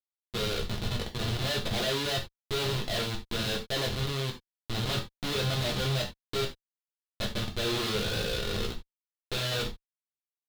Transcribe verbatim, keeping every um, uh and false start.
ناس عليا شغل او طلب مني مهمات كتير ان انا اعملها في البيت زي